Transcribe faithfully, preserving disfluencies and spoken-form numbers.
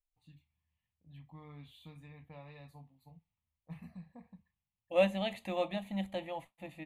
sportif. Du coup, euh, je choisirais Ferrari à cent pour cent. Ouais, c'est vrai que je te vois bien finir ta vie en féfé.